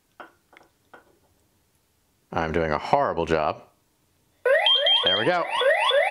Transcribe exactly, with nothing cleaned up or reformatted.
I'm doing a horrible job. There we go.